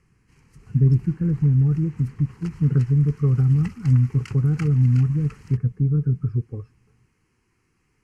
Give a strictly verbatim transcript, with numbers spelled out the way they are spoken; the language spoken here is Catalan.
Verifica les memòries i fitxes un resum de programa a incorporar a la memòria explicativa del pressupost.